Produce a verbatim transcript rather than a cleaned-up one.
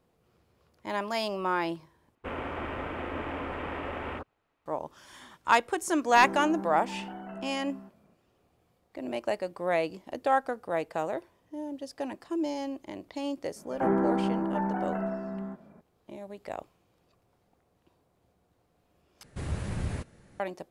And I'm laying my roll. I put some black on the brush and I'm going to make like a gray, a darker gray color. And I'm just going to come in and paint this little portion of the boat. There we go. Starting to